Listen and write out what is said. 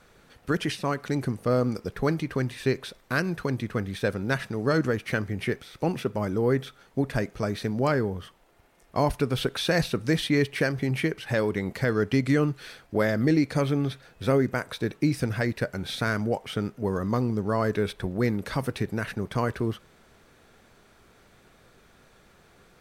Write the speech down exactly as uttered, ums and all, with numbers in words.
British Cycling confirmed that the twenty twenty-six and twenty twenty-seven National Road Race Championships, sponsored by Lloyds, will take place in Wales. After the success of this year's championships held in Ceredigion, where Millie Cousins, Zoe Baxter, Ethan Hayter and Sam Watson were among the riders to win coveted national titles,